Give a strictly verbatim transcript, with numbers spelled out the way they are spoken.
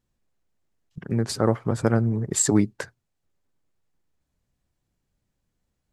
نفسي اروح مثلا السويد.